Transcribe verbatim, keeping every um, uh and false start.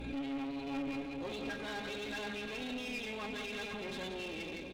قل كفى بالله بيني وبينكم شهيدا